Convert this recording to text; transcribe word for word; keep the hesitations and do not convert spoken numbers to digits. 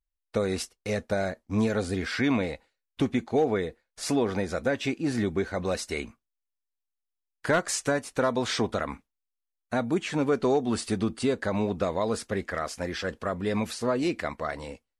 То есть это неразрешимые, тупиковые, сложные задачи из любых областей. Как стать траблшутером? Обычно в эту область идут те, кому удавалось прекрасно решать проблемы в своей компании,